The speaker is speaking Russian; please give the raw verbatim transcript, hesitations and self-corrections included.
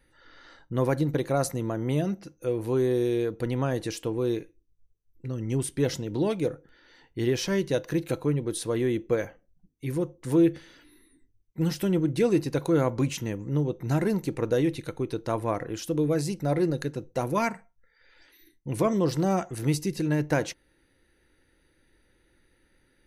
Но в один прекрасный момент вы понимаете, что вы ну, неуспешный блогер и решаете открыть какое-нибудь свое ИП. И вот вы ну, что-нибудь делаете такое обычное. Ну вот на рынке продаете какой-то товар. И чтобы возить на рынок этот товар, вам нужна вместительная тачка.